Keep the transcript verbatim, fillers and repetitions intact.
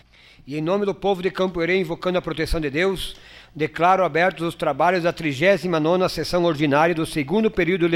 E em nome do povo de Campoerê, invocando a proteção de Deus, declaro abertos os trabalhos da trigésima nona sessão ordinária do segundo período